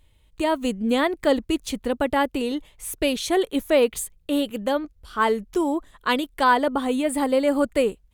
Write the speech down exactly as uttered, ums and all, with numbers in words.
त्या विज्ञानकल्पित चित्रपटातील special effects एकदम फालतू आणि कालबाह्य झालेले होते.